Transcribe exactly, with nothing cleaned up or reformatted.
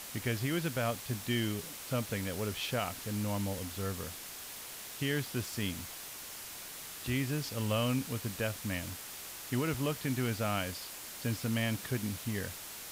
because he was about to do something that would have shocked a normal observer. Here's the scene. Jesus alone with a deaf man. He would have looked into his eyes, since the man couldn't hear.